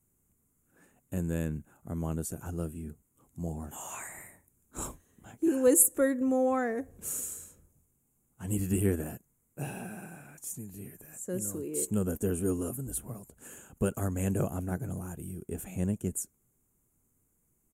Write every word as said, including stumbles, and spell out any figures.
And then Armando said, I love you more. More. Oh, my God. He whispered more. I needed to hear that. Uh, I just needed to hear that. So you know, sweet. Just know that there's real love in this world. But Armando, I'm not going to lie to you. If Hannah gets